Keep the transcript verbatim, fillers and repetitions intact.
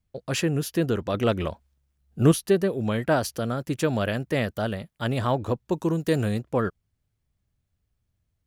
अशें नुस्तें धरपाक लागलों. नुस्तें तें उमळटा आसतना तिच्या म्हऱ्यांत तें येतालें आनी हांव घप्प करून ते न्हंयेंत पडलों.